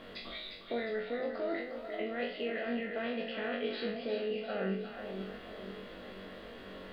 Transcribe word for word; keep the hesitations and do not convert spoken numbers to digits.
for your referral code, and right here on your bind account it should say um,